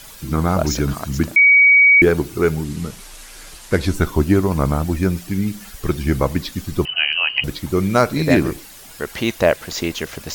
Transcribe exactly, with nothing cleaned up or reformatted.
na náboženství, byť je, o které mluvíme. Takže se chodilo na náboženství, protože babičky si to, babičky to nařídily. Repeat that procedure for the